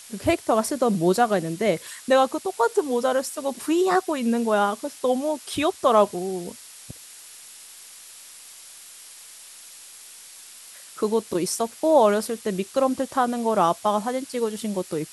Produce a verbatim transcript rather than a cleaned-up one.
그 캐릭터가 쓰던 모자가 있는데 내가 그 똑같은 모자를 쓰고 브이 하고 있는 거야. 그래서 너무 귀엽더라고. 그것도 있었고 어렸을 때 미끄럼틀 타는 거를 아빠가 사진 찍어주신 것도 있고